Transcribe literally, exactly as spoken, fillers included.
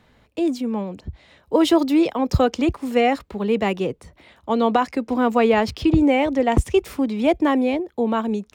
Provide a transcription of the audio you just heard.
et du monde. Aujourd'hui, on troque les couverts pour les baguettes. On embarque pour un voyage culinaire de la street food vietnamienne aux marmites